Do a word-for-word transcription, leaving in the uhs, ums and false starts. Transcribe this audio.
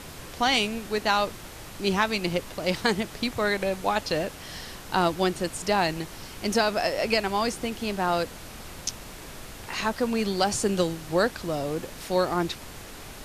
playing without me having to hit play on it. People are going to watch it uh, once it's done. And so, I've, again, I'm always thinking about how can we lessen the workload for entrepreneurs